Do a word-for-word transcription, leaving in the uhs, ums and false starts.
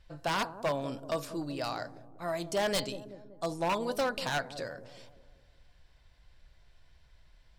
the backbone of who we are, our identity, along with our character.